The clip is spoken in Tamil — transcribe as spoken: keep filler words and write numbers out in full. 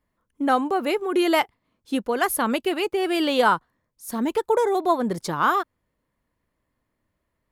நம்பவே முடியல! இப்போல்லாம் சமைக்கவே தேவையில்லையா? சமைக்க கூட ரோபோ வந்துருச்சா?